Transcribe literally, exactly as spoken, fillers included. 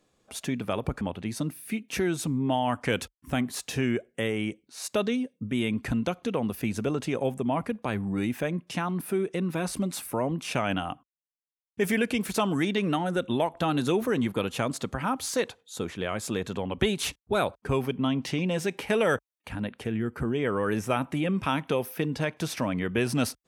to develop a commodities and futures market, thanks to a study being conducted on the feasibility of the market by Ruifeng Tianfu Investments from China. If you're looking for some reading now that lockdown is over and you've got a chance to perhaps sit socially isolated on a beach, well, covid nineteen is a killer. Can it kill your career, or is that the impact of fintech destroying your business?